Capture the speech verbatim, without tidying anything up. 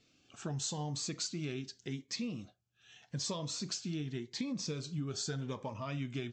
from Psalm sixty-eight eighteen. And Psalm sixty-eight eighteen says, you ascended up on high, you gave